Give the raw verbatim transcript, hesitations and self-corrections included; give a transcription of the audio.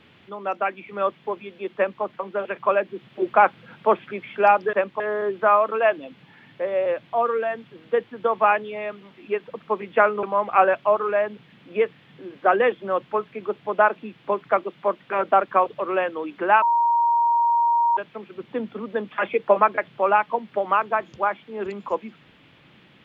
no, nadaliśmy odpowiednie tempo. Sądzę, że koledzy w spółkach poszli w ślady tempo za Orlenem. Orlen zdecydowanie jest odpowiedzialną firmą, ale Orlen jest zależny od polskiej gospodarki i polska gospodarka od Orlenu. I dla rzeczą, żeby w tym trudnym czasie pomagać Polakom, pomagać właśnie rynkowi